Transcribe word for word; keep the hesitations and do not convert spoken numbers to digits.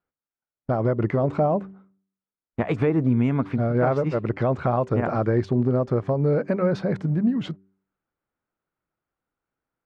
Nou, we hebben de krant gehaald. Ja, ik weet het niet meer, maar ik vind het uh, ja, we, we hebben de krant gehaald. Ja. Het A D stond inderdaad van... Uh, N O S heeft de nieuwste...